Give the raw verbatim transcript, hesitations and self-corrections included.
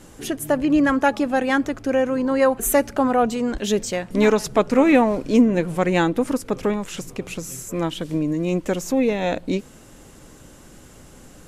Przedstawili nam takie warianty, które rujnują setkom rodzin życie. Nie rozpatrują innych wariantów, rozpatrują wszystkie przez nasze gminy. Nie interesuje ich